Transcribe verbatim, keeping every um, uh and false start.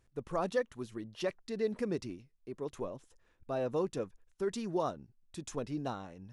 The project was rejected in committee, April twelfth, by a vote of thirty-one to twenty-nine.